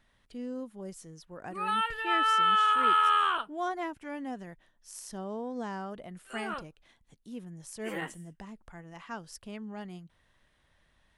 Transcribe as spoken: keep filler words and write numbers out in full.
Two voices were uttering Mother! piercing shrieks, one after another, so loud and frantic that even the servants yes. in the back part of the house came running.